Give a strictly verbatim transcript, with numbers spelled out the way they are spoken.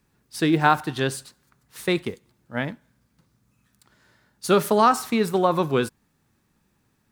So you have to just fake it, right? So if philosophy is the love of wisdom,